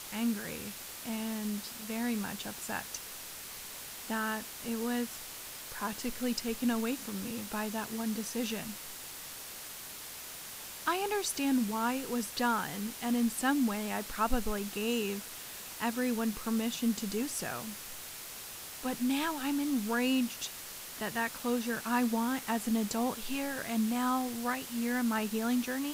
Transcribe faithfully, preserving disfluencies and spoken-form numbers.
angry and very much upset that it was practically taken away from me by that one decision. I understand why it was done, and in some way I probably gave everyone permission to do so. But now I'm enraged that that closure I want as an adult here and now right here in my healing journey